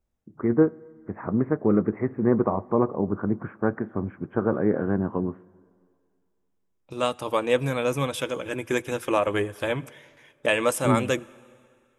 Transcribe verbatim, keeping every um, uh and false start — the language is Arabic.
وكده بتحمسك ولا بتحس ان هي بتعطلك او بتخليك مش مركز فمش بتشغل اي اغاني خالص؟ لا طبعا يا ابني، انا لازم أنا اشغل اغاني كده كده في العربيه، فاهم؟ يعني مثلا امم. عندك